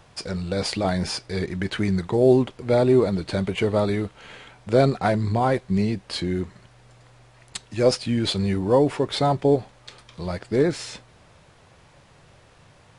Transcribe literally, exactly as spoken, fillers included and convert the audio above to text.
and less lines uh, between the gold value and the temperature value, then I might need to just use a new row, for example, like this.